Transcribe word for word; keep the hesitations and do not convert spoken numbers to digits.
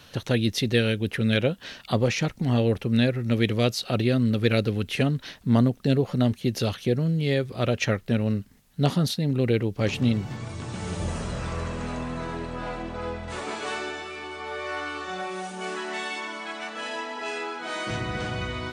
Թղթագիտի դերակցությունները ավաշարկ հաղորդումներ նվիրված արյան նվիրատվության մանուկներու խնամքի ծախքերուն եւ առաջարկներուն նախանցնիմ լուրերու բաժնին